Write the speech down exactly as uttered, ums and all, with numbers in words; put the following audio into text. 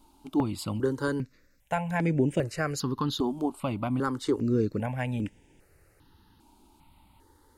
tuổi sống đơn thân, tăng hai mươi bốn phần trăm so với con số một phẩy ba mươi lăm triệu người của năm hai nghìn.